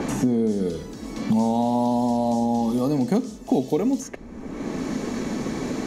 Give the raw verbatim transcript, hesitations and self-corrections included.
へえ。ああ、いやでも結構これも